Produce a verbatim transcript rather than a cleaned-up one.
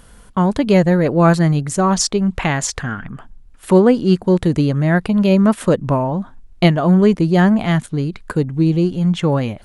Altogether, it was an exhausting pastime, fully equal to the American game of football, and only the young athlete could really enjoy it.